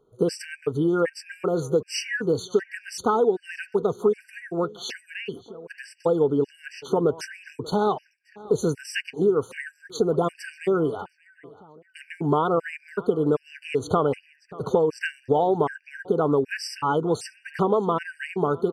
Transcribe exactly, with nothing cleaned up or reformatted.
This year as the district sky will with a free firework show. Play will be from the hotel. This is the second year in the downtown area. Monterey Market in Milwaukee is coming. The closed Walmart Market on the west side will become a Monterey Market